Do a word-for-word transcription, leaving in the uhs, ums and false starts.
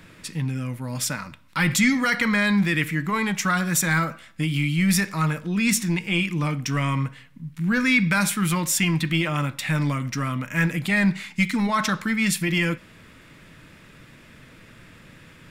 into the overall sound. I do recommend that if you're going to try this out, that you use it on at least an eight lug drum. Really, best results seem to be on a ten lug drum. And again, you can watch our previous video